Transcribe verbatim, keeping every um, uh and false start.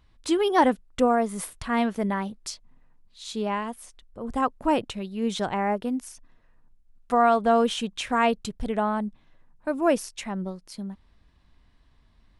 doing out of doors this time of the night?" she asked, but without quite her usual arrogance, for although she tried to put it on, her voice trembled too much.